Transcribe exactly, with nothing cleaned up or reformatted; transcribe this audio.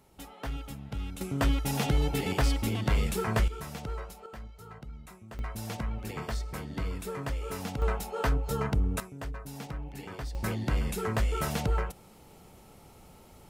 Please believe me. Please believe me. Please believe me.